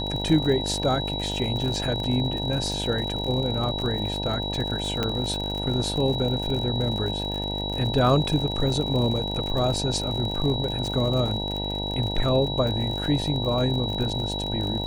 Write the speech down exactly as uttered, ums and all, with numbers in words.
The two great stock exchanges have deemed it necessary to own and operate a stock ticker service for the sole benefit of their members, and down to the present moment the process of improvement has gone on, impelled by the increasing volume of business to be reported.